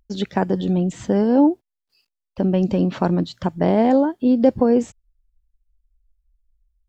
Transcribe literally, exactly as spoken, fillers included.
de cada dimensão, também tem em forma de tabela, e depois